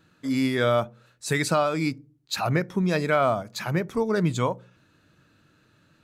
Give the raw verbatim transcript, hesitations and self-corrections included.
이 어, 세계사의 자매 품이 아니라 자매 프로그램이죠.